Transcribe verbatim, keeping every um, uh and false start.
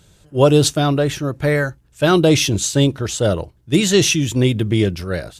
What is foundation repair? Foundations sink or settle. These issues need to be addressed.